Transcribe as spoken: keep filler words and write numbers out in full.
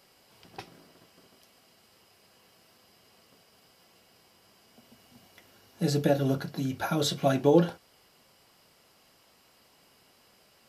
There's a better look at the power supply board.